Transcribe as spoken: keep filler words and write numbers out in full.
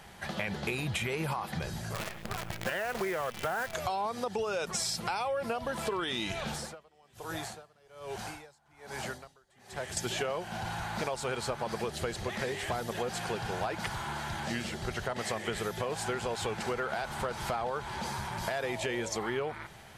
and A J Hoffman. And we are back on the Blitz. Hour number three. seven one three, seven eight zero, E S P N is your number to text the show. You can also hit us up on the Blitz Facebook page. Find the Blitz, click like. Use your, put your comments on visitor posts. There's also Twitter, at Fred Faour. At A J is the real.